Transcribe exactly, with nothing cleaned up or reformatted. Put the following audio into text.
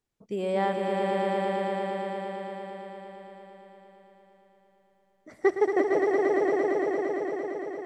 होती है यार।